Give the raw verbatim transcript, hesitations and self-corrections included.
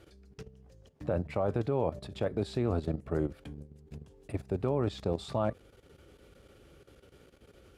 Then try the door to check the seal has improved. If the door is still slight,